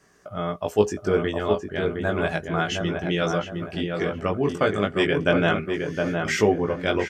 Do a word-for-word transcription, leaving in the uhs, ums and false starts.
a foci törvény a alapján törvény nem lehet más, mint mi az, akik bravúrt hajtanak végre, de nem, de nem. A sógorok ellopják